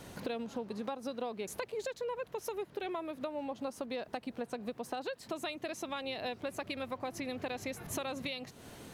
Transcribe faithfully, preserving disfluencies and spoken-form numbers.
które muszą być bardzo drogie. Z takich rzeczy nawet podstawowych, które mamy w domu, można sobie taki plecak wyposażyć. To zainteresowanie plecakiem ewakuacyjnym teraz jest coraz większe.